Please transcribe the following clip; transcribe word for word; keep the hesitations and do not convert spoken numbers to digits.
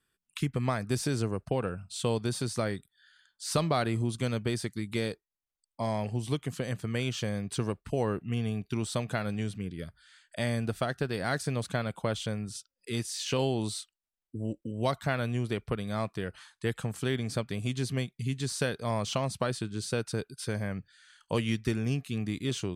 keep in mind, this is a reporter. So this is like somebody who's going to basically get, um, who's looking for information to report, meaning through some kind of news media. And the fact that they're asking those kind of questions, it shows w- what kind of news they're putting out there. They're conflating something. He just make, he just said, uh, Sean Spicer just said to, to him, oh, you're delinking the issue.